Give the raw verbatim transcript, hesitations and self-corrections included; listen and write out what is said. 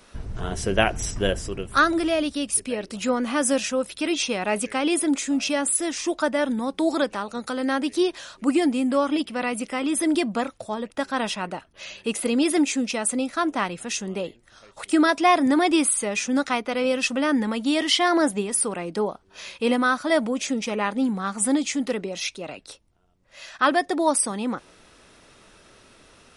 Angliyalik ekspert Jon Hazershaw fikricha, radikalizm tushunchasi shu qadar noto'g'ri talqin qilinadiki, bugun dindorlik va radikalizmga bir qolipda qarashadi. Ekstremizm tushunchasining ham ta'rifi shunday. Hukumatlar nima desa, shuni qaytaraverish bilan nimaga erishamiz deya so'raydi u. Ilm ahli bu tushunchalarning mag'zini tushuntirib berish kerak. Albatta bu oson emas.